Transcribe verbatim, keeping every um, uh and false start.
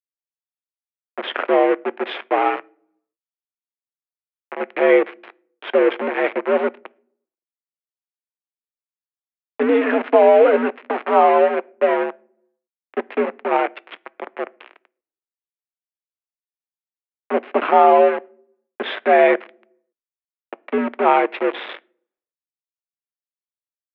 Beschreven met de zwaar. Het heeft zo zijn eigen werk. In ieder geval in het verhaal met de natuurplaatjes. Het verhaal beschrijft natuurplaatjes